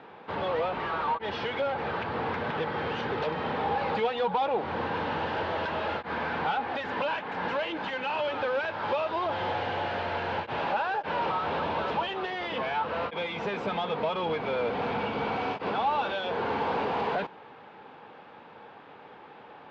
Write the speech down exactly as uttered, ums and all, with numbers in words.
Oh, uh, sugar? Do you want your bottle? Huh? This black drink, you know, in the red bottle? Huh? It's windy! Yeah. But he says some other bottle with the... No, the...